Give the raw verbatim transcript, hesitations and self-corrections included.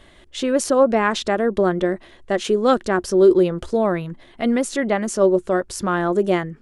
She was so abashed at her blunder that she looked absolutely imploring, and Mister Dennis Oglethorpe smiled again.